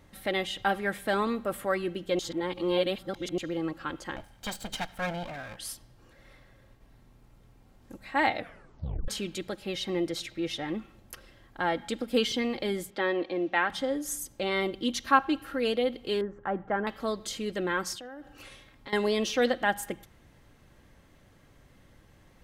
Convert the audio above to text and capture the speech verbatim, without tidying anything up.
finish of your film before you begin distributing the content, just to check for any errors. Okay, to duplication and distribution. Uh, duplication is done in batches, and each copy created is identical to the master, and we ensure that that's the